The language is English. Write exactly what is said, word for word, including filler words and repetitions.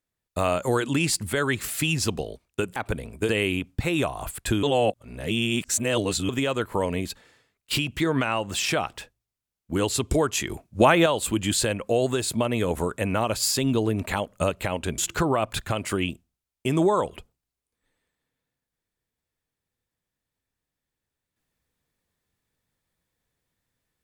uh, or at least very feasible that's happening. That a payoff to law and the other cronies. Keep your mouths shut. We'll support you. Why else would you send all this money over and not a single account- accountant, corrupt country in the world?